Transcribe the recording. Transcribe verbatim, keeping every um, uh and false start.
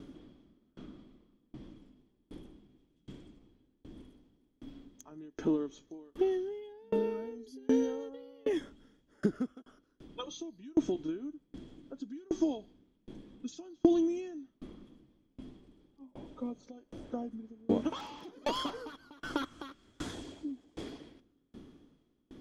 I'm your pillar of support. That was so beautiful, dude. That's beautiful. The sun's pulling me in. Oh, God's light guide me to the water.